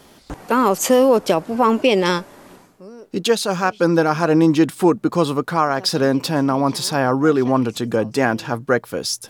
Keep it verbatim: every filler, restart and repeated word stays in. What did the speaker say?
It just so happened that I had an injured foot because of a car accident, and I want to say I really wanted to go down to have breakfast.